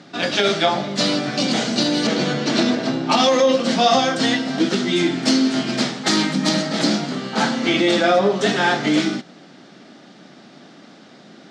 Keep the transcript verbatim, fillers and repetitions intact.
That you're gone. Our old apartment with a view. I hate it all and I hate